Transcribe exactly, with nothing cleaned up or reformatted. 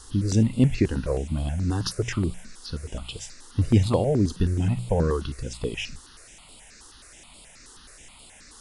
He is an impudent old man, and that's the truth, said the Duchess, and he has always been my thorough detestation.